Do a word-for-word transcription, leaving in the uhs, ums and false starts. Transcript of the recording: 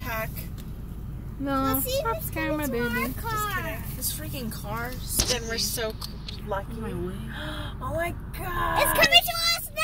Pack. No, stop scaring my baby. This freaking car. Then we're so lucky. Oh my, oh my god. It's coming to us.